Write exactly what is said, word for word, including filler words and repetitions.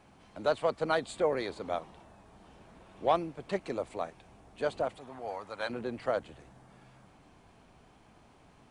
And that's what tonight's story is about. One particular flight, just after the war, that ended in tragedy.